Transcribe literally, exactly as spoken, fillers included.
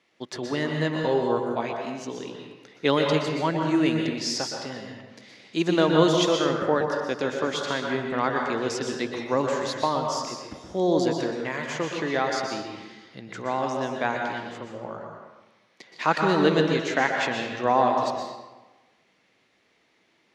to win them over quite easily. It only takes one viewing to be sucked in. Even though most children report that their first time viewing pornography elicited a gross response, it pulls at their natural curiosity and draws them back in for more. How can we limit the attraction and draw of this